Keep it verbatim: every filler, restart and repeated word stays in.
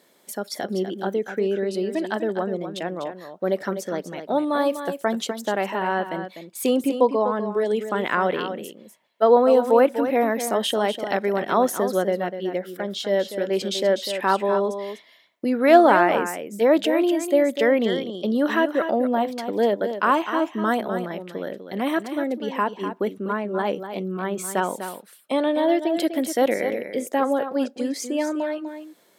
to maybe other creators or even other women in general when it comes to like my own life, the friendships that I have, and seeing people go on really fun outings. But when we avoid comparing our social life to everyone else's, whether that be their friendships, relationships, travels, we realize their journey is their journey, and you have your own life to live. Like I have my own life to live, and I have to learn to be happy with my life and myself. And another thing to consider is that what we do see online